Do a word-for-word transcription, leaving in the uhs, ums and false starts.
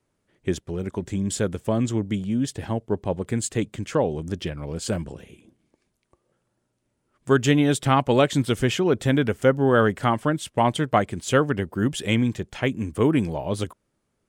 His political team said the funds would be used to help Republicans take control of the General Assembly. Virginia's top elections official attended a February conference sponsored by conservative groups aiming to tighten voting laws